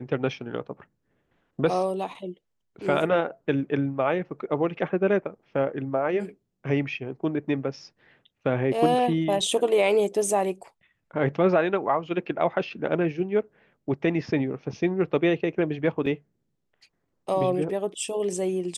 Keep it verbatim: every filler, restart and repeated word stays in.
انترناشونال يعتبر. بس اه لا حلو. مم. فانا ال- المعايا في بقول لك احنا ثلاثه، مم. فالمعايا هيمشي هنكون اتنين بس. فهيكون ياه، في فالشغل يعني هيتوزع عليكم. هيتوزع علينا. وعاوز اقول لك الاوحش ان انا جونيور والتاني سينيور، فالسينيور طبيعي كده كده مش بياخد ايه، مش اه مش بياخد. بياخد شغل زي